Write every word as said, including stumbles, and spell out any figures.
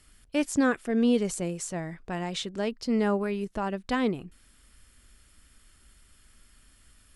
It's not for me to say, sir, but I should like to know where you thought of dining.